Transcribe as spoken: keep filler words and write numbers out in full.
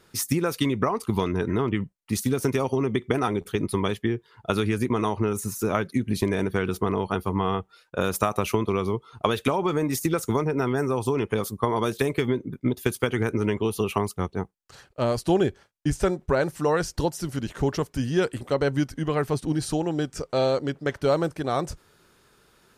Steelers gegen die Browns gewonnen hätten, ne? Und die, die Steelers sind ja auch ohne Big Ben angetreten zum Beispiel. Also hier sieht man auch, ne, das ist halt üblich in der N F L, dass man auch einfach mal äh, Starter schont oder so. Aber ich glaube, wenn die Steelers gewonnen hätten, dann wären sie auch so in die Playoffs gekommen. Aber ich denke, mit, mit Fitzpatrick hätten sie eine größere Chance gehabt, ja. Uh, Stoney, ist dann Brian Flores trotzdem für dich Coach of the Year? Ich glaube, er wird überall fast unisono mit, uh, mit McDermott genannt.